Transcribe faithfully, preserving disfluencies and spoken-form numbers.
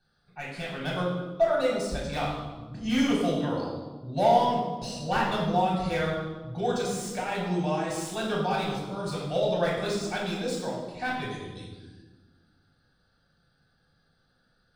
I can't remember, but her name was Tatiana. Beautiful girl. Long, platinum blonde hair, gorgeous sky blue eyes, slender body with curves in all the right places. I mean, this girl captivated me.